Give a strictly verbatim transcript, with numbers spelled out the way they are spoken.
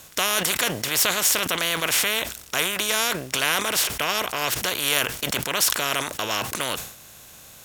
सप्ताधिकद्विसहस्रतमे वर्षे idea glamour star of the year इति पुरस्कारम् अवाप्नोत्।